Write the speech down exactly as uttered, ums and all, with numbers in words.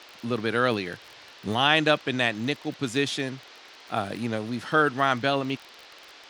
a little bit earlier, lined up in that nickel position. Uh, you know, we've heard Ron Bellamy